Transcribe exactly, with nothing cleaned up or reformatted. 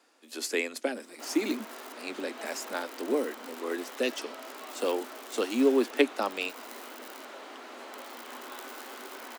You just say in Spanish, like ceiling. And he'd be like, that's not the word. The word is techo. So, so he always picked on me